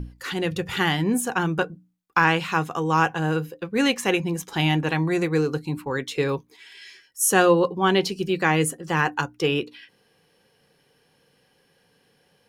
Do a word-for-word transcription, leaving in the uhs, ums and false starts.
kind of depends. Um, but I have a lot of really exciting things planned that I'm really, really looking forward to. So wanted to give you guys that update.